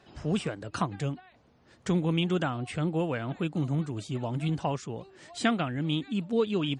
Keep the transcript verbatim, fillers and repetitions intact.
普选的抗争。中国民主党全国委员会共同主席王军涛说，香港人民一波又一